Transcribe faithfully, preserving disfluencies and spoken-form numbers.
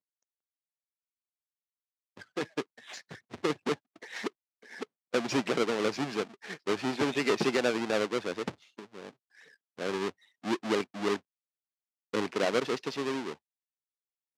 Sí, claro, como los Simpson. Los Simpson sí que sí que han adivinado cosas, ¿eh? Madre mía. Y y el y el el creador, ¿este sigue vivo?